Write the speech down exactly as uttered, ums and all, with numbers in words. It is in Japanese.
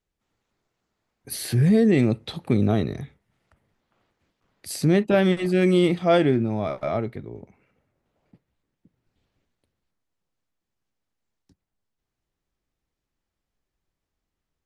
スウェーデンは特にないね。冷たい水に入るのはあるけど、